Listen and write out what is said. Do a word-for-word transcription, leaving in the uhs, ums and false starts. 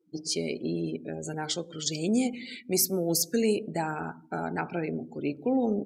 i za naše okruženje. Mi smo uspeli da napravimo kurikulum